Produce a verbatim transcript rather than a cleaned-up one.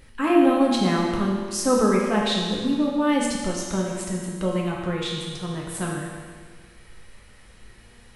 I acknowledge now, upon sober reflection, that we were wise to postpone extensive building operations until next summer.